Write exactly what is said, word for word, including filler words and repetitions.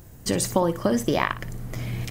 Users fully close the app.